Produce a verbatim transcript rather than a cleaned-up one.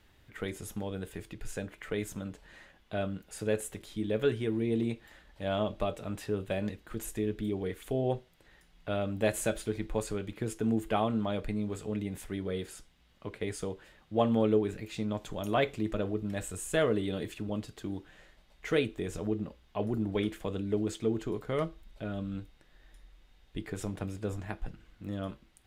It traces more than a fifty percent retracement. Um, so that's the key level here really. Yeah, but until then it could still be a wave four. Um, that's absolutely possible because the move down, in my opinion, was only in three waves. Okay, so one more low is actually not too unlikely, but I wouldn't necessarily, you know, if you wanted to trade this, I wouldn't I wouldn't wait for the lowest low to occur, um, because sometimes it doesn't happen. Yeah.